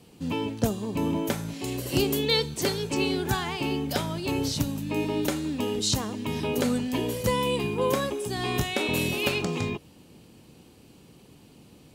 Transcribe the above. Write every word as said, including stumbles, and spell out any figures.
โตยิ่งนึกถึงที่ไรก็ยิ่งชุ่มช่ำอุ่นในหัวใจ